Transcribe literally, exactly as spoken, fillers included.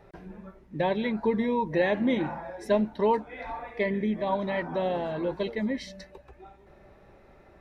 Darling, could you grab me some throat candy down at the local chemist?